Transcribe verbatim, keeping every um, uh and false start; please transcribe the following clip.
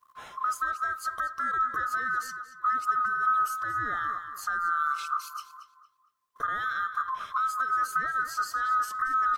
Наслаждаться которым, казалось, между ними не устояла цель личности. Поэт, если засняется своими спинами